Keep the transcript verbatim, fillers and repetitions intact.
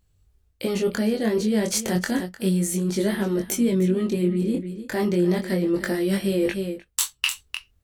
Enjoka y'erangi ya kitaka eyezingire aha muti emirundi ebiri kandi eine akarimi kaayo aheeru.